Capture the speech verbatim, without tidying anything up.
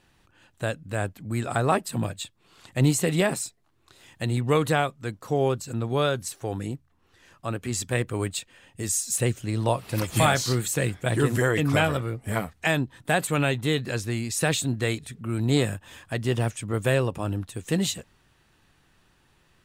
that that we I liked so much? And he said yes. And he wrote out the chords and the words for me on a piece of paper, which is safely locked in a fireproof yes. safe back You're in, very in Malibu. Yeah. And that's when I did, as the session date grew near, I did have to prevail upon him to finish it.